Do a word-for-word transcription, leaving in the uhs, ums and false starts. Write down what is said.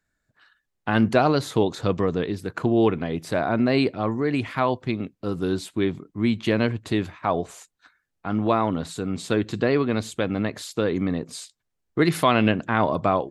And Dallas Hawks, her brother, is the coordinator, and they are really helping others with regenerative health and wellness. And so today we're going to spend the next thirty minutes really finding out about